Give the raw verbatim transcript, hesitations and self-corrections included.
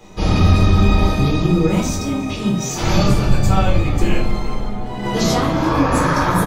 May you rest in peace. Now's not the time, you did. The shadow